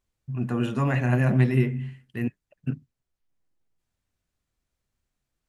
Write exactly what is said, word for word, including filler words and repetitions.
وانت مش ضامن احنا هنعمل ايه، لان